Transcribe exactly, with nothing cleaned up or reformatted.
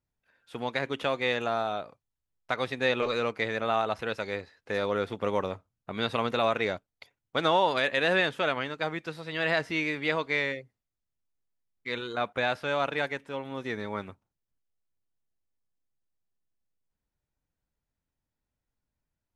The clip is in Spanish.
Supongo que has escuchado que la... Estás consciente de lo, de lo que genera la, la cerveza, que te vuelve súper gorda. A mí no solamente la barriga. Bueno, e- eres de Venezuela, imagino que has visto esos señores así viejos que, que la pedazo de barriga que todo el mundo tiene. Bueno,